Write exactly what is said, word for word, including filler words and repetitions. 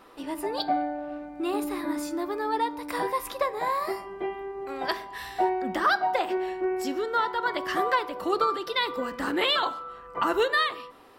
言わずに、姉さんは忍の笑った顔が好きだな。だって自分の頭で考えて行動できない子はダメよ。危ない。